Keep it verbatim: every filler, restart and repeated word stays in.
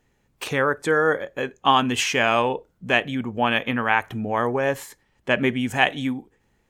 character on the show that you'd want to interact more with, that maybe you've had you